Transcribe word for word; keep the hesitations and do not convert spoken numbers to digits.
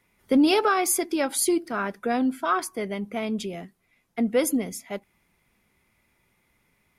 The nearby city of Suta had grown faster than Tangier, and business had